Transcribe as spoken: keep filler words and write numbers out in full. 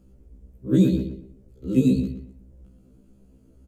Read, lead.